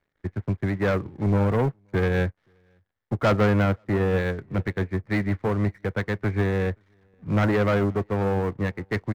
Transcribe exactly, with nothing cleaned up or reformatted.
čo som si videl u Nórov, že ukázali na tie, napríklad, že tri dé formy a takéto, že nalievajú do toho nejaké teku,